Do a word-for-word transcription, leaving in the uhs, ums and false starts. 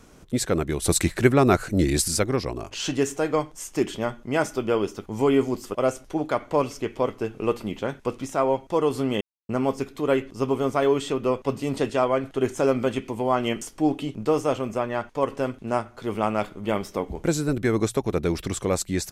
Iskra na białostockich Krywlanach nie jest zagrożona. trzydziestego stycznia miasto Białystok, województwo oraz spółka Polskie Porty Lotnicze podpisało porozumienie, na mocy której zobowiązają się do podjęcia działań, których celem będzie powołanie spółki do zarządzania portem na Krywlanach w Białymstoku. Prezydent Białegostoku Tadeusz Truskolaski jest